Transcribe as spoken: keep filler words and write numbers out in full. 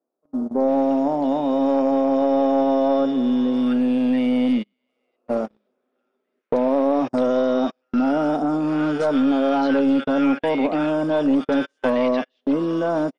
الضالين طه ما أنزلنا عليك القرآن لتشقى إلا